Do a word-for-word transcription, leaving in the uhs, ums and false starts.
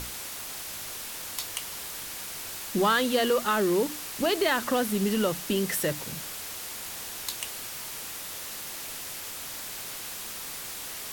One yellow arrow wey dey across the middle of pink circle.